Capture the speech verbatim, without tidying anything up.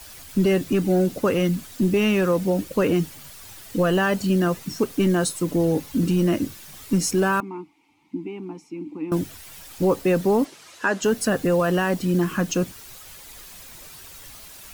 nder ibonko'en be yorobonko'en wala diina fuɗɗi nastugo diina islama be masinko'en, woɓɓe bo ha jotta ɓe wala diina ha jotta.